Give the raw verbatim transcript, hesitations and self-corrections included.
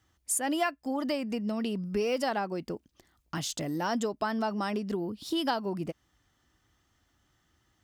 ಸರ್ಯಾಗ್ ಕೂರ್ದೇ ಇದ್ದಿದ್ನೋಡಿ ಬೇಜಾರಾಗೋಯ್ತು. ಅಷ್ಟೆಲ್ಲ ಜೋಪಾನ್ವಾಗ್ ಮಾಡಿದ್ರೂ ಹೀಗಾಗೋಗಿದೆ.